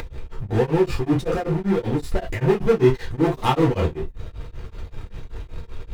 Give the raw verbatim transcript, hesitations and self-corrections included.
গণ শৌচাগারগুলির অবস্থা এমন হলে রোগ আরো বাড়বে।